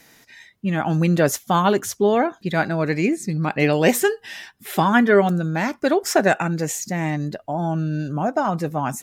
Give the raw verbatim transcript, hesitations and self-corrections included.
You know, on Windows File Explorer, if you don't know what it is, you might need a lesson. Finder on the Mac, but also to understand on mobile device.